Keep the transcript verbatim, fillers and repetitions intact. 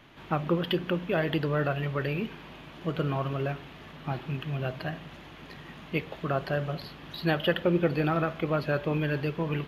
आपको बस टिकटॉक की आईडी दोबारा डालनी पड़ेगी, वो तो नॉर्मल है, पाँच मिनट में हो जाता है, एक कोड आता है बस। स्नैपचैट का भी कर देना अगर आपके पास है तो। मेरा देखो बिल्कुल